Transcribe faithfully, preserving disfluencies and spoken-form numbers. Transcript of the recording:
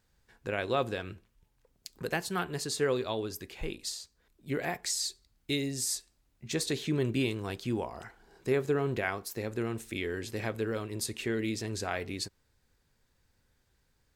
that I love them. But that's not necessarily always the case. Your ex is just a human being like you are. They have their own doubts, they have their own fears, they have their own insecurities, anxieties.